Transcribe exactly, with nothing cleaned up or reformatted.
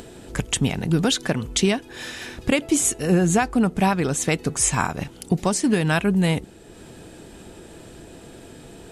Krčmija, nego je baš krmčija, prepis e, zakonopravila Svetog Save. U posjedu je Narodne